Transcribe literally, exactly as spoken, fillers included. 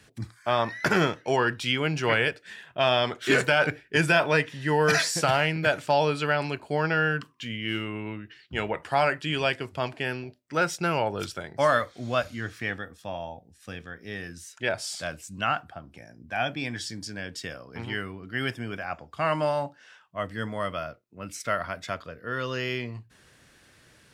Um, or do you enjoy it? Um, is that is that like your sign that fall is around the corner? Do you, you know, what product do you like of pumpkin? Let us know all those things. Or what your favorite fall flavor is. Yes. That's not pumpkin. That would be interesting to know too. If mm-hmm. you agree with me with apple caramel, or if you're more of a let's start hot chocolate early.